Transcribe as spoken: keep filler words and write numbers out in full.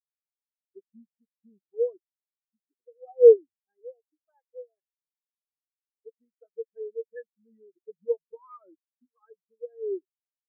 If you seek me, Lord, you see the way. I am. Get back there. The peace of the pain will come to you because you are bars. He rides away.